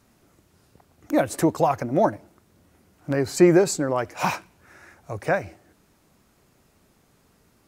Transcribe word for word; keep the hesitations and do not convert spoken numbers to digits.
Yeah, it's two o'clock in the morning. And they see this and they're like, ha, okay.